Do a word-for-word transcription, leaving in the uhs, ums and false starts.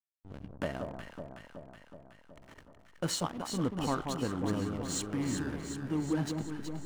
Bell. Aside from the parts that are really spared, the rest of it